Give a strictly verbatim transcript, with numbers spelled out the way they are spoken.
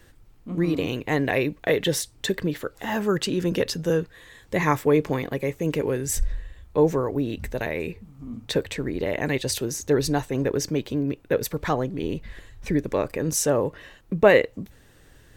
mm-hmm. reading. And I, it just took me forever to even get to the, the halfway point. Like, I think it was over a week that I mm-hmm. took to read it. And I just was, there was nothing that was making me, that was propelling me through the book. And so, but